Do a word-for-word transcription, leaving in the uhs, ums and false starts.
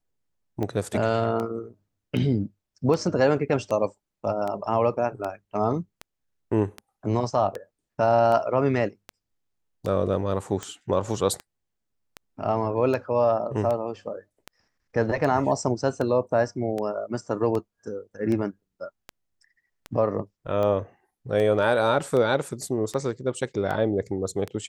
ممكن افتكر حاجة. آه... بص انت غالبا كده كده مش هتعرفه، فانا هقول لك واحد لاعب تمام، امم. ان هو صعب يعني. فرامي مالك. لا لا، ما اعرفوش ما اعرفوش اصلا. اه ما بقول لك هو امم. صعب اهو شويه. كان ده كان عامل اصلا مسلسل اللي هو بتاع اسمه آه، مستر روبوت آه، تقريبا بره. اه ايوه، انا عارف عارف عارف اسم المسلسل كده بشكل عام، لكن ما سمعتوش